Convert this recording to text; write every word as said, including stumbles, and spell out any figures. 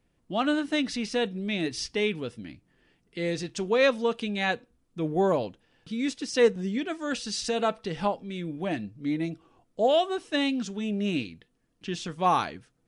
One of the things he said to me, and it stayed with me, is it's a way of looking at the world. He used to say that the universe is set up to help me win, meaning all the things we need to survive